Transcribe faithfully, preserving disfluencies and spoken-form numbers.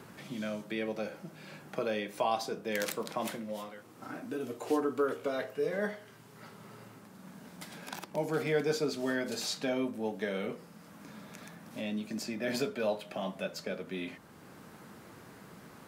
you know, be able to put a faucet there for pumping water. All right, a bit of a quarter berth back there. Over here, this is where the stove will go. And you can see there's a bilge pump that's got to be